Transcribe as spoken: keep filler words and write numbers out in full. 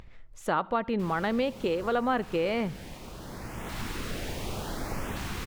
சாப்பாட்டின் மனமே கேவலமா இருக்கே.